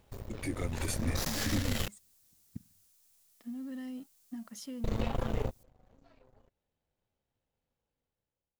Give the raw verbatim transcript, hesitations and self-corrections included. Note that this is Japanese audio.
っていう感じですね。どのぐらいなんか週に何回